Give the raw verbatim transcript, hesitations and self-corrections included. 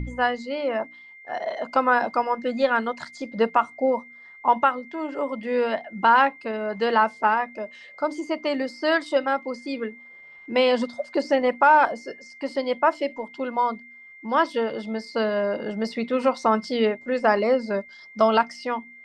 envisager, heu heu, comme un comme on peut dire, un autre type de parcours. On parle toujours du bac, heu, de la fac, heu, comme si c'était le seul chemin possible. Mais je trouve que ce n'est pas ce ce que ce n'est pas fait pour tout le monde. Moi, je je me se je me suis toujours sentie, heu, plus à l'aise, heu, dans l'action.